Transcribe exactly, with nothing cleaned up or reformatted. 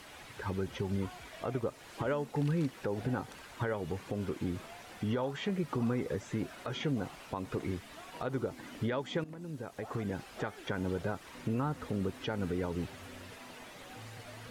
ꯊꯥꯕꯜ ꯆꯣꯡꯉꯤ ꯑꯗꯨꯒ ꯍꯔꯥꯎ ꯀꯨꯝꯍꯩ ꯇꯧꯗꯨꯅ ꯍꯔꯥꯎꯕ ꯐꯣꯡꯗꯣꯛꯏ꯫ ꯌꯥꯎꯁꯪꯒꯤ ꯀꯨꯝꯍꯩ ꯑꯁꯤ ꯑꯁꯨꯝꯅ ꯄꯥꯡꯊꯣꯛꯏ ꯑꯗꯨꯒ ꯌꯥꯎꯁꯪ ꯃꯅꯨꯡꯗ ꯑꯩꯈꯣꯏꯅ ꯆꯥꯛ ꯆꯥꯅꯕꯗ ꯉꯥ ꯊꯣꯡꯕ ꯆꯥꯅꯕ ꯌꯥꯎꯏ꯫